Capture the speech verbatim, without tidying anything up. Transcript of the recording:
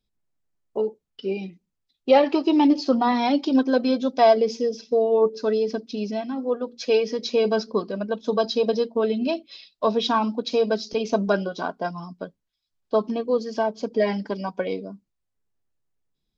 Okay यार, क्योंकि मैंने सुना है कि मतलब ये जो पैलेसेस फोर्ट्स और ये सब चीजें हैं ना, वो लोग छह से छह बस खोलते हैं, मतलब सुबह छह बजे खोलेंगे और फिर शाम को छह बजते ही सब बंद हो जाता है वहां पर। तो अपने को उस हिसाब से प्लान करना पड़ेगा।